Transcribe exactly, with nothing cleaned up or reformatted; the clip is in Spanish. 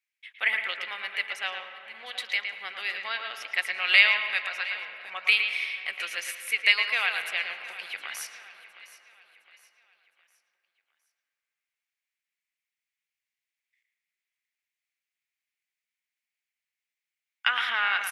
Por ejemplo, últimamente he pasado mucho tiempo jugando videojuegos y casi no leo, me pasa como, como a ti, entonces sí tengo que balancear un poquillo más. Ajá,